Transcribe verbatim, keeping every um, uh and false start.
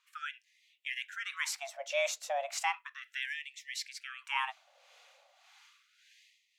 fine. You know, their credit risk is reduced to an extent, but their, their earnings risk is going down.